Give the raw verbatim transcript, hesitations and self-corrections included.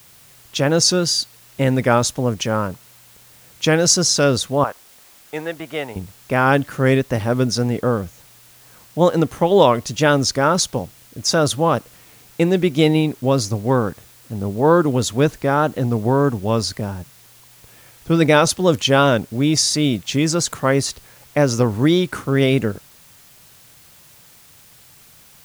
Genesis and the Gospel of John. Genesis says what? In the beginning, God created the heavens and the earth. Well, in the prologue to John's Gospel, it says what? In the beginning was the Word, and the Word was with God, and the Word was God. Through the Gospel of John, we see Jesus Christ as the recreator.